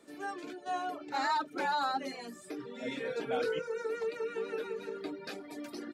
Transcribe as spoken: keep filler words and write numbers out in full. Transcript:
I promise you.